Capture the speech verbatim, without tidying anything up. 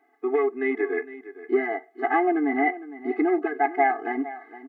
The world needed it. Yeah, so hang on a minute. You can all go back out then.